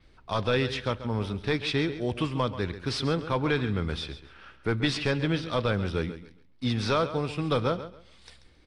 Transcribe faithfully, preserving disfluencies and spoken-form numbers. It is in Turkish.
Adayı çıkartmamızın tek şeyi otuz maddeli kısmın kabul edilmemesi. Ve biz kendimiz adayımızda imza konusunda da